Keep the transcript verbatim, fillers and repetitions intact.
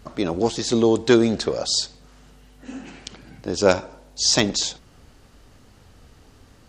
You know, what is the Lord doing to us? There's a sense